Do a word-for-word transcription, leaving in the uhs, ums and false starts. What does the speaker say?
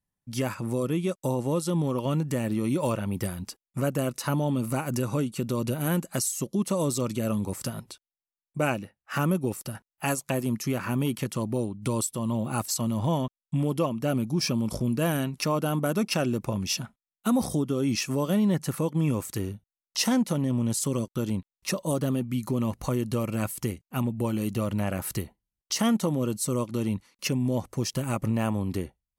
گهواره آواز مرغان دریایی آرمیدند و در تمام وعده هایی که داده اند از سقوط آزارگران گفتند. بله، همه گفتن. از قدیم توی همه کتابا و داستانا و افسانه ها مدام دم گوشمون خوندن که آدم بدا کله پا میشن. اما خداییش واقعا این اتفاق میفته؟ چند تا نمونه سراغ دارین که آدم بیگناه پای دار رفته اما بالای دار نرفته؟ چند تا مورد سراغ دارین که ماه پشت ابر نمونده؟